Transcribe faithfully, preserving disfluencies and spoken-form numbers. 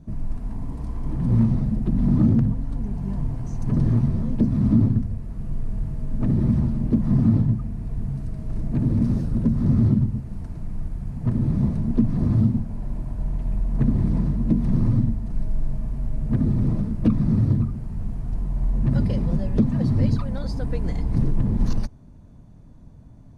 Okay, well there is no space, we're not stopping there.